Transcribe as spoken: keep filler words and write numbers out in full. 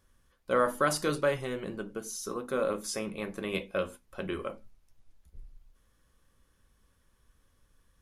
There are frescoes by him in the Basilica of Saint Anthony of Padua.